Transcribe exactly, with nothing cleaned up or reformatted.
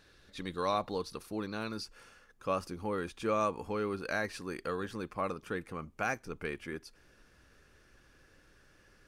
Jimmy Garoppolo to the forty-niners, costing Hoyer his job. Hoyer was actually originally part of the trade coming back to the Patriots.